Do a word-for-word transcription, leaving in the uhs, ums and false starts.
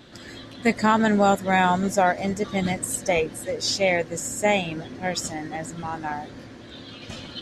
The Commonwealth realms are independent states that share the same person as monarch.